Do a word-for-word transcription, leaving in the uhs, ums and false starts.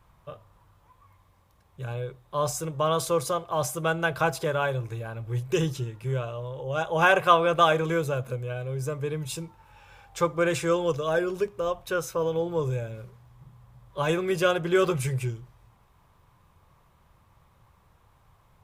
Yani Aslı'nın bana sorsan Aslı benden kaç kere ayrıldı yani bu değil ki güya. O, o her kavgada ayrılıyor zaten yani. O yüzden benim için çok böyle şey olmadı. Ayrıldık ne yapacağız falan olmadı yani. Ayrılmayacağını biliyordum çünkü.